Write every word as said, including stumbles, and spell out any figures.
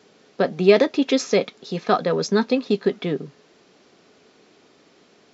but the other teacher said he felt there was nothing he could do.